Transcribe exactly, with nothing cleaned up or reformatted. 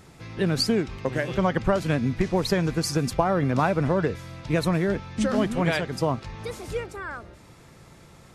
in a suit, okay, looking like a president, and people are saying that this is inspiring them. I haven't heard it. You guys want to hear it? Sure. It's only twenty okay. seconds long. This is your time.